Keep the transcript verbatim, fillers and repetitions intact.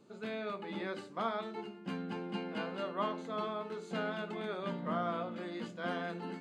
There'll be a smiling, and the rocks on the side will proudly stand.